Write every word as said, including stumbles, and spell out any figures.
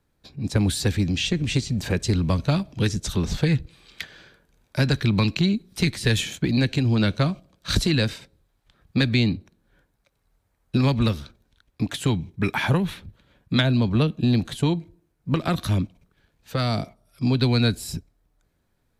انت مستفيد من الشيك، مشيتي دفعتيه للبنكه بغيتي تخلص فيه، هذاك البنكي تيكتشف بان كاين هناك اختلاف ما بين المبلغ مكتوب بالاحرف مع المبلغ اللي مكتوب بالارقام. فمدونات